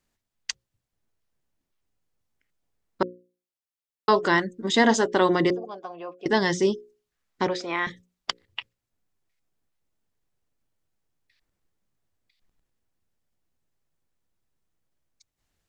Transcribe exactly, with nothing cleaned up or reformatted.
Tahu kan? Maksudnya rasa trauma dia tuh bukan tanggung jawab kita nggak sih? Harusnya.